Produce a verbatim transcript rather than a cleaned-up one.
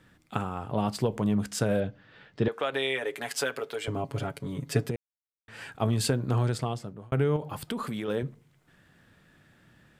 a Láclo po něm chce ty doklady, Rick nechce, protože má pořádní city a oni se nahoře s Láclem dohadujou a v tu chvíli